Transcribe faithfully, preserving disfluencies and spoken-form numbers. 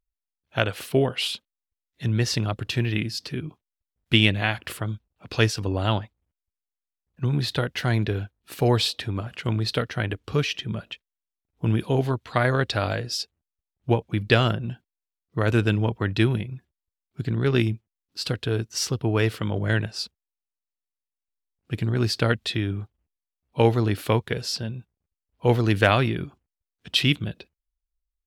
out of force and missing opportunities to be and act from a place of allowing. And when we start trying to force too much, when we start trying to push too much, when we over-prioritize what we've done rather than what we're doing, we can really start to slip away from awareness. We can really start to overly focus and overly value achievement